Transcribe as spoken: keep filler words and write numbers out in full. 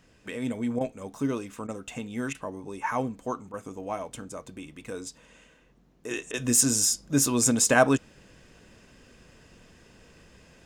you know, we won't know clearly for another ten years probably how important Breath of the Wild turns out to be, because it, it, this is this was an established